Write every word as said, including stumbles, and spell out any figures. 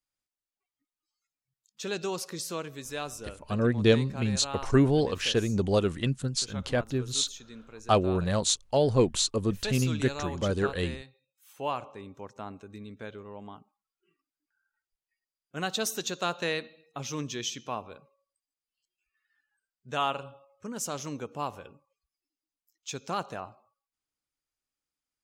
If honoring them means approval of shedding the blood of infants and captives, I will renounce all hopes of obtaining victory by their aid. Foarte importantă din Imperiul Roman. În această cetate ajunge și Pavel. Dar până să ajungă Pavel, cetatea